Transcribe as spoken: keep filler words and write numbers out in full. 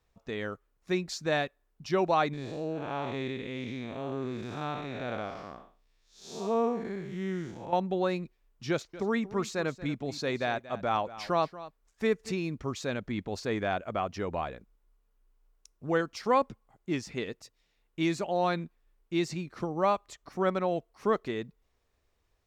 there thinks that Joe Biden humbling. Just three percent of people say that about Trump. fifteen percent of people say that about Joe Biden. Where Trump is hit is on, is he corrupt, criminal, crooked?